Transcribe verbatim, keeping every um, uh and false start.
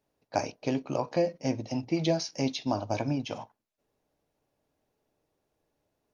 kaj kelkloke evidentiĝas eĉ malvarmiĝo.